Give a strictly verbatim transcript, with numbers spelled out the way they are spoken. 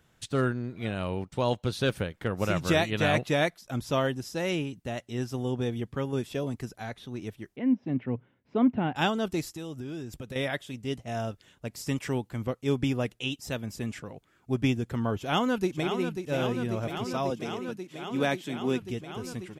Eastern, you know, twelve Pacific or whatever. See, Jack, you know? Jack, Jack, I'm sorry to say that is a little bit of your privilege showing, because actually if you're in Central, sometimes, I don't know if they still do this, but they actually did have like Central convert. It would be like eight seven Central would be the commercial. I don't know if they maybe they, they uh, you know have consolidated. You actually would get the Central.